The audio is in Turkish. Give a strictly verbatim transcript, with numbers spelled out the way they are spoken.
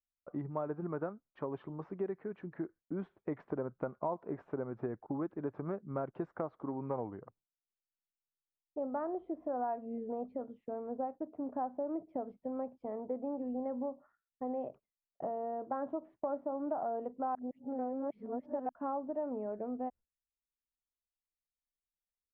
ihmal edilmeden çalışılması gerekiyor. Çünkü üst ekstremiteden alt ekstremiteye kuvvet iletimi merkez kas grubundan oluyor. Ya ben de şu sıralar yüzmeye çalışıyorum. Özellikle tüm kaslarımı çalıştırmak için. Yani dediğim gibi yine bu hani e, ben çok spor salonunda ağırlıklar kaldıramıyorum ve